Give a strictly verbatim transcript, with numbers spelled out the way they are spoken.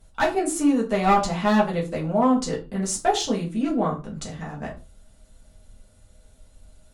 I can see that they ought to have it if they want it, and especially if you want them to have it.